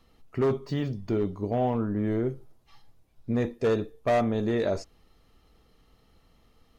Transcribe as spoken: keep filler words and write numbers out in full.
Clotilde de Grandlieu n'est-elle pas mêlée à ça?